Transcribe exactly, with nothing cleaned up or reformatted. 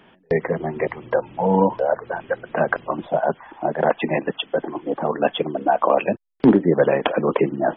ከመንገዱን ደግሞ አሉላ እንደምታውቀው ሰዓት ሀገራችን ያለችበት ነው ሁኔታ ሁላችንም እናውቀዋለን። ጊዜ በላይ ጸሎት የሚያስ